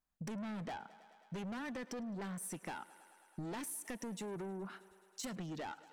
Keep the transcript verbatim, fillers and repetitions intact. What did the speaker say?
بمادة بمادة لاصقة، لصقة جروح جبيرة.